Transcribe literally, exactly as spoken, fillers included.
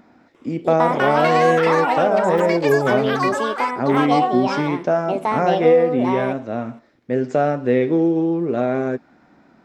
Iparra eta egoan, hau ikusita ageria da, beltza degula.